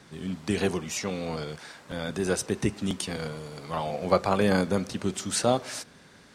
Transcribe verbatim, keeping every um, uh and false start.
Une des révolutions, euh, des aspects techniques. Euh, voilà, on va parler d'un petit peu de tout ça.